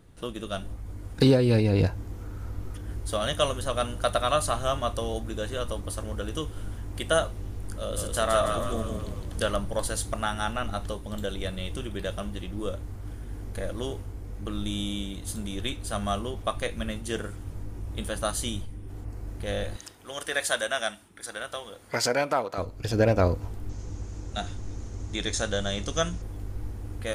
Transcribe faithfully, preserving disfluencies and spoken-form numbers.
lo gitu kan? Iya iya iya iya. Soalnya kalau misalkan katakanlah saham atau obligasi atau pasar modal itu kita uh, secara umum dalam proses penanganan atau pengendaliannya itu dibedakan menjadi dua. Kayak lu beli sendiri sama lu pakai manajer investasi. Kayak lu ngerti reksadana kan? Reksadana tahu nggak? Reksadana tahu tahu. Reksadana tahu. Nah di reksadana itu kan kayak